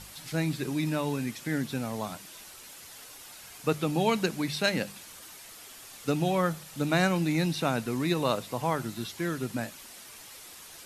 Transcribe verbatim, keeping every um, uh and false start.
things that we know and experience in our lives. But the more that we say it, the more the man on the inside, the real us, the heart, or the spirit of man,